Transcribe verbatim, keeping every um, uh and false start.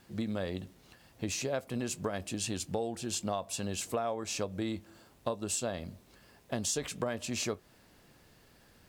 be made. His shaft and his branches, his bolts, his knops, and his flowers shall be of the same. And six branches shall